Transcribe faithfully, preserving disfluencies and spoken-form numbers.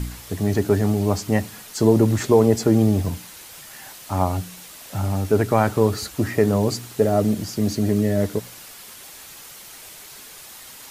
tak mi řekl, že mu vlastně celou dobu šlo o něco jiného. A, a to je taková jako zkušenost, která si myslím, že mě jako